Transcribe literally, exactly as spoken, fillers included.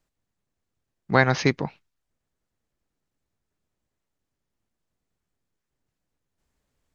Bueno, sí, pues.